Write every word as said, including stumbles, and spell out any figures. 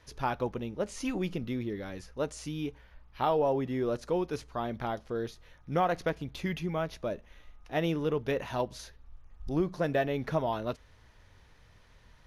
This pack opening. Let's see what we can do here, guys. Let's see how well we do. Let's go with this prime pack first. I'm not expecting too too much, but any little bit helps. Luke Glendening, come on. Let's